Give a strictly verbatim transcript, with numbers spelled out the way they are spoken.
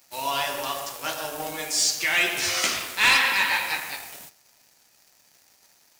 I love to let a woman skate.